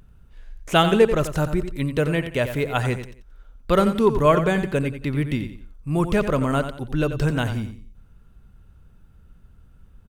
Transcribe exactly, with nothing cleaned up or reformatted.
चांगले प्रस्थापित internet cafe आहेत, परंतु ब्रॉडबँड कनेक्टिव्हिटी मोठ्या प्रमाणात उपलब्ध नाही.